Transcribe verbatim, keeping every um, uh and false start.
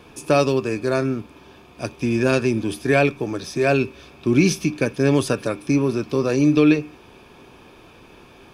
Estado de gran actividad industrial, comercial, turística, tenemos atractivos de toda índole.